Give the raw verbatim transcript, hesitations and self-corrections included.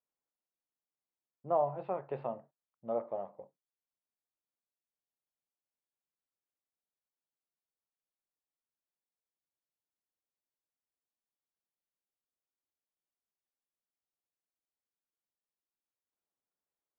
No, ¿esos qué son? No los conozco.